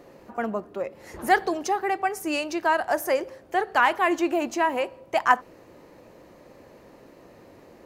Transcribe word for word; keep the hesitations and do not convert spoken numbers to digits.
आपण बघतोय। जर तुमच्याकडे पण सीएनजी कार असेल तर काय काळजी घ्यायची आहे ते